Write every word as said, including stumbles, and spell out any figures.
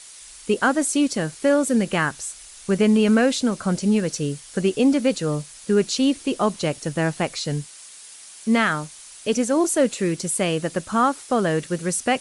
The other suitor fills in the gaps within the emotional continuity for the individual who achieved the object of their affection. Now, it is also true to say that the path followed with respect